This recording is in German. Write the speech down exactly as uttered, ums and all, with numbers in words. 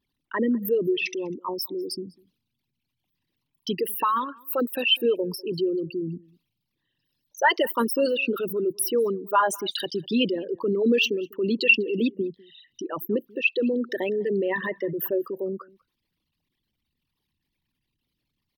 einen Wirbelsturm auslösen. Die Gefahr von Verschwörungsideologien. Seit der Französischen Revolution war es die Strategie der ökonomischen und politischen Eliten, die auf Mitbestimmung drängende Mehrheit der Bevölkerung